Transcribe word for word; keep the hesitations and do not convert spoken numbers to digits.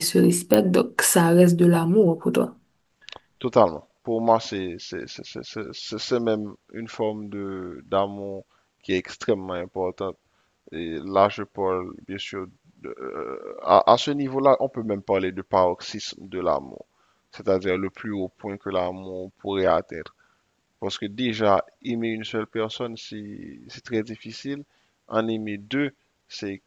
se respectent, donc ça reste de l'amour pour toi. Totalement. Pour moi, c'est c'est c'est c'est c'est- c'est- c'est même une forme de d'amour qui est extrêmement importante. Et là, je parle bien sûr de- euh, à, à ce niveau-là, on peut même parler de paroxysme de l'amour, c'est-à-dire le plus haut point que l'amour pourrait atteindre. Parce que déjà, aimer une seule personne, c'est c'est très difficile. En aimer deux, c'est